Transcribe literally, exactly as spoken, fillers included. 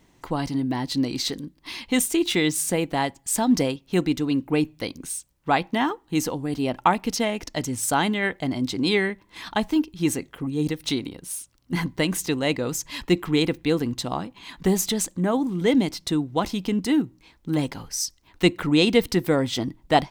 Quite an imagination. His teachers say that someday he'll be doing great things. Right now, he's already an architect, a designer, an engineer. I think he's a creative genius. And thanks to Legos, the creative building toy, there's just no limit to what he can do. Legos, the creative diversion that